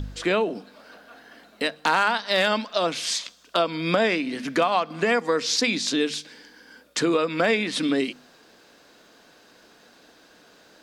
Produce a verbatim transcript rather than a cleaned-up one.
Go. I am amazed. God never ceases to amaze me.